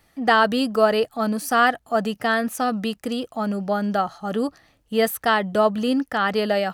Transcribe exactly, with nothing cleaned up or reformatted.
दावी गरेअनुसार अधिकांश बिक्री अनुबन्धहरू यसका डब्लिन कार्यालयहरूबाट सञ्चालन गरिन्छन्।